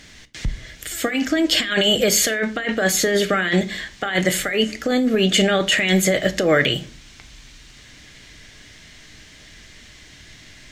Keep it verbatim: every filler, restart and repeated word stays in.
Franklin County is served by buses run by the Franklin Regional Transit Authority.